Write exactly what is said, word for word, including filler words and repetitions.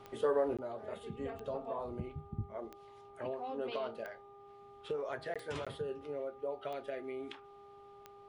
He started running his mouth. I said, dude, don't bother me. I'm, I don't want no contact. So I texted him. I said, you know what, don't contact me.